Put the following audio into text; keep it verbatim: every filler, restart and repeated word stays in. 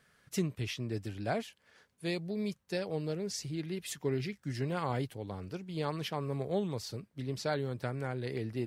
mitin peşindedirler ve bu mit de onların sihirli psikolojik gücüne ait olandır. Bir yanlış anlamı olmasın, bilimsel yöntemlerle elde